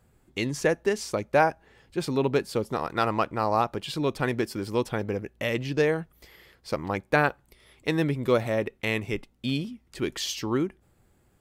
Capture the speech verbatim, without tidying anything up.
inset this like that, just a little bit, so it's not not a not a lot, but just a little tiny bit, so there's a little tiny bit of an edge there, something like that. And then we can go ahead and hit E to extrude.